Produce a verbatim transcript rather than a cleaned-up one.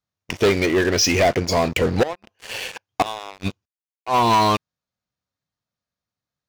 the thing that you're going to see happens on turn one. Um, on